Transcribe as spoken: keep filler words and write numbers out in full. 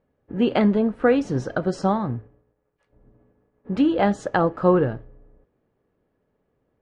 The ending phrases of a song. D S L coda.